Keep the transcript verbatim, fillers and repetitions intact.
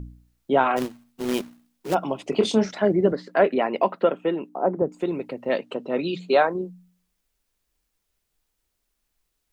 يعني لأ ما افتكرش إن أنا شُفت حاجة جديدة، بس أ يعني أكتر فيلم أجدد فيلم كتا كتاريخ يعني